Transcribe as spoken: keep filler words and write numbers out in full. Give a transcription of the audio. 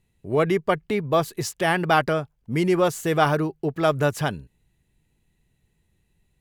वडिपट्टी बस स्ट्यान्डबाट minibus सेवाहरू उपलब्ध छन्।